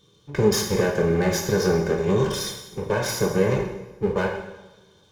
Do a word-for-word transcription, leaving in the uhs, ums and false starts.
Que inspirat en mestres anteriors, va saber, va